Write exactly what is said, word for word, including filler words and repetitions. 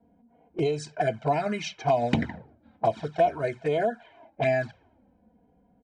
is a brownish tone. I'll put that right there. And